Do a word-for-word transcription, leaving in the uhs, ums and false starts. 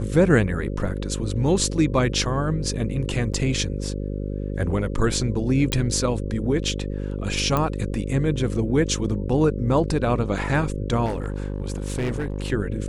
Veterinary practice was mostly by charms and incantations, and when a person believed himself bewitched, a shot at the image of the witch with a bullet melted out of a half dollar was the favorite curative